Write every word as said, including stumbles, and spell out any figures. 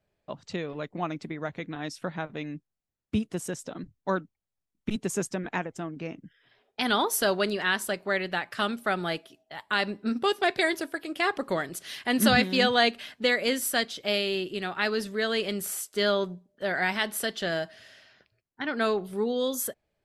too, like wanting to be recognized for having beat the system or beat the system at its own game. And also when you ask, like, where did that come from? Like, I'm both my parents are freaking Capricorns. And so mm-hmm. I feel like there is such a, you know, I was really instilled, or I had such a, I don't know, rules